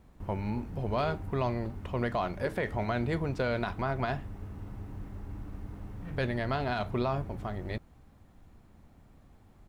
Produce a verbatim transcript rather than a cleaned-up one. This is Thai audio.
ผมผมว่าคุณลองทนไปก่อนเอฟเฟกต์ของมันที่คุณเจอหนักมากไหมเป็นยังไงบ้างอ่ะคุณเล่าให้ผมฟังอีกนิด